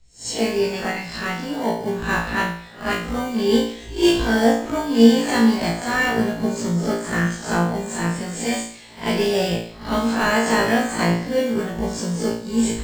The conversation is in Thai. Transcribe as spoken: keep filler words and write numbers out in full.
เฉลี่ยในวันอังคารที่หกกุมภาพันธ์วันพรุ่งนี้ที่เพิร์ธพรุ่งนี้จะมีแดดจ้าอุณหภูมิสูงสุดสามสิบสององศาเซลเซียสอดิเลดท้องฟ้าจะเริ่มใสขึ้นอุณหภูมิสูงสุดยี่สิบ